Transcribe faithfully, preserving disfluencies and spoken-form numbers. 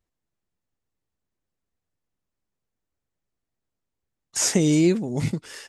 Sí, bu,